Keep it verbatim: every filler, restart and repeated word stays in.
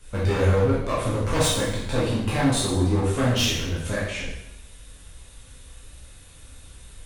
my dear Herbert, but for the prospect of taking counsel with your friendship and affection.